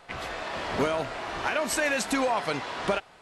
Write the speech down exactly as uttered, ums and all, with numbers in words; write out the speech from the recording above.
Well, I don't say this too often, but